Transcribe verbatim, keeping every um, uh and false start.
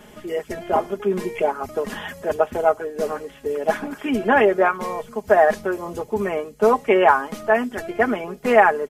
Sì, è senz'altro più indicato per la serata di domani sera. Sì, noi abbiamo scoperto in un documento che Einstein praticamente alle